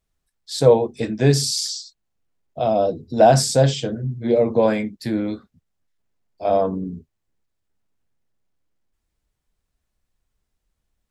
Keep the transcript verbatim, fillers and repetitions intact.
So in this uh, last session, we are going to um,